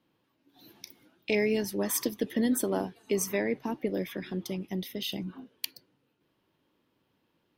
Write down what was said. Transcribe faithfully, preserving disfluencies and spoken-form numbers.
Areas west of the peninsula is very popular for hunting and fishing.